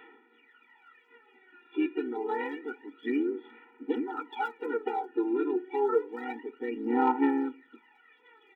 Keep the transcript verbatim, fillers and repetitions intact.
Keeping the land of the Jews? They're not talking about the little part of land that they now have.